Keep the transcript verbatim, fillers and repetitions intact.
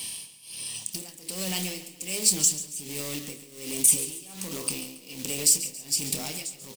Durante todo el año veintitrés no se recibió el pedido de lencería, por lo que en breve se quedarán sin toallas y ropa